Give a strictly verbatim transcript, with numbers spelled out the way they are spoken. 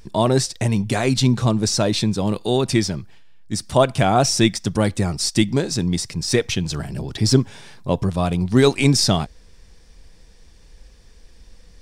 honest and engaging conversations on autism. This podcast seeks to break down stigmas and misconceptions around autism while providing real insight